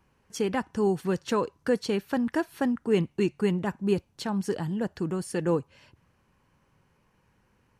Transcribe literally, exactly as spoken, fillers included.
chế đặc thù vượt trội, cơ chế phân cấp phân quyền, ủy quyền đặc biệt trong dự án luật thủ đô sửa đổi.